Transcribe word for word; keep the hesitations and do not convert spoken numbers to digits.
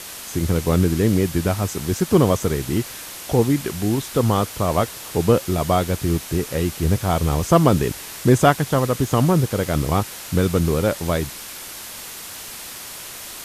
සිංහල ගුවන්විදුලියෙන් මේ දෙදහස් විසිතුන වසරේදී Covid booster මාත්‍රාවක් ඔබ ලබාගත යුත්තේ ඇයි කියන කාරණාව සම්බන්ධයෙන් මේ සාකච්ඡාවට අපි සම්බන්ධ කරගන්නවා මෙල්බන් නුවර වෛද්‍ය